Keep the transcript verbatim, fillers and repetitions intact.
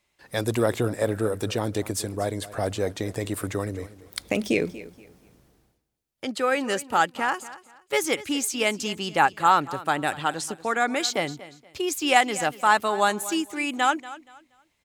and the director and editor of the John Dickinson Writings Project. Jane, thank you for joining me. Thank you. Enjoying this podcast? Visit P C N T V dot com to find out how to support our mission. P C N is a five oh one c three non-